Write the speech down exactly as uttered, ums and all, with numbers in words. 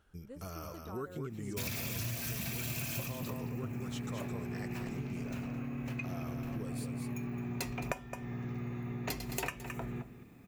uh, working in New York, working in Chicago and academia uh, was